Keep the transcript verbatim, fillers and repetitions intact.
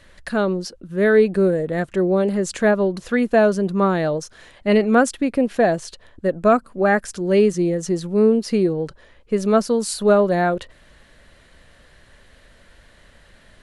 comes very good after one has traveled three thousand miles, and it must be confessed that Buck waxed lazy as his wounds healed, his muscles swelled out,